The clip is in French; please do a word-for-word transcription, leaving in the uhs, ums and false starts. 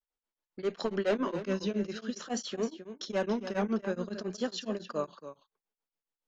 Les problèmes occasionnent des frustrations qui à long terme peuvent retentir sur le corps.